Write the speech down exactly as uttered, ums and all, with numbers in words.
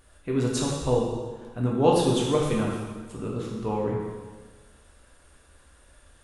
It was a tough pull, and the water was rough enough for the little dory.